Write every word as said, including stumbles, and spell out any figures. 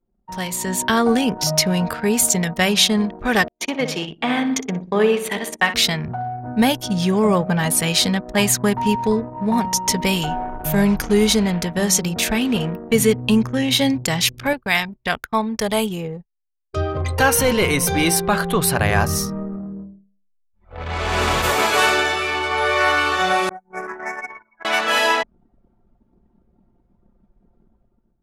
Places are linked to increased innovation, productivity, and employee satisfaction. Make your organisation a place where people want to be. For inclusion and diversity training, visit inclusion dash program dot com dot a u. تاسو له اس بي اس پښتو سره یاست.